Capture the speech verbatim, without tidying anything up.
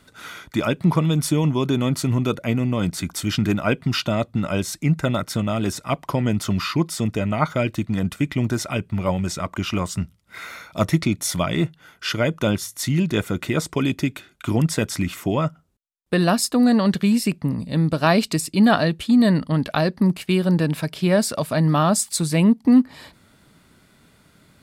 Die Alpenkonvention wurde neunzehnhunderteinundneunzig zwischen den Alpenstaaten als internationales Abkommen zum Schutz und der nachhaltigen Entwicklung des Alpenraumes abgeschlossen. Artikel zwei schreibt als Ziel der Verkehrspolitik grundsätzlich vor: Belastungen und Risiken im Bereich des inneralpinen und alpenquerenden Verkehrs auf ein Maß zu senken,